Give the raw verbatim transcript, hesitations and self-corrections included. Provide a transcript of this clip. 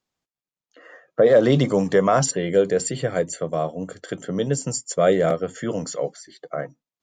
Bei Erledigung der Maßregel der Sicherheitsverwahrung tritt für mindestens zwei Jahre Führungsaufsicht ein.